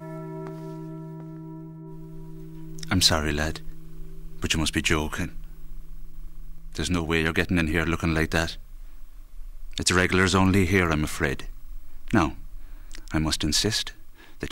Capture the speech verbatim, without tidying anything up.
I'm sorry, lad, but you must be joking. There's no way you're getting in here looking like that. It's regulars only here, I'm afraid. Now, I must insist